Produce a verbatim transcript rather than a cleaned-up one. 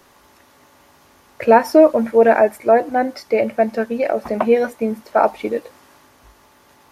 Klasse und wurde als Leutnant der Infanterie aus dem Heeresdienst verabschiedet.